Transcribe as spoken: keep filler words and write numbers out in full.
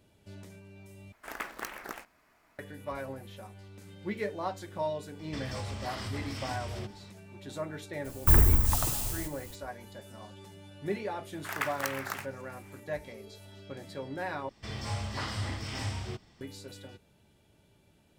Electric Violin Shop. We get lots of calls and emails about MIDI violins, which is understandable. MIDI is extremely exciting technology. MIDI options for violins have been around for decades, but until now, system